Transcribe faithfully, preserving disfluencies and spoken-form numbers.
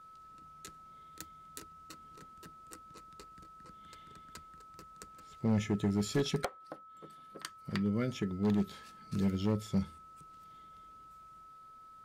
С помощью этих засечек одуванчик будет держаться